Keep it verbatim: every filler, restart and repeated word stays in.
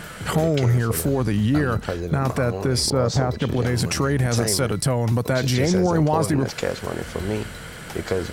tone here for the year. Not that this uh, past couple of days of trade hasn't set a tone, but that January WASDE report. Cash money for me because